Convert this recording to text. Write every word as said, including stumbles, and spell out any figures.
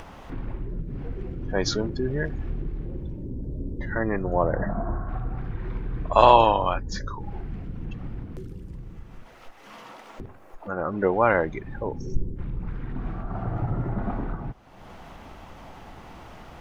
Can I swim through here? Turn in water. Oh, that's cool. When I'm underwater, I get health.